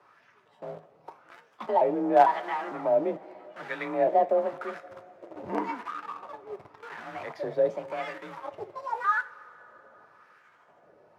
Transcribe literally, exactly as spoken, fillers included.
Kainin niya ni Mami. Magaling niya. Exercise.